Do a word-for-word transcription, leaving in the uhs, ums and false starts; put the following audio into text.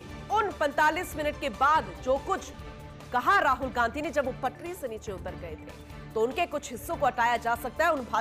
उन पैंतालीस मिनट के बाद जो कुछ कहा राहुल गांधी ने जब वो पटरी से नीचे उतर गए थे, तो उनके कुछ हिस्सों को हटाया जा सकता है। उन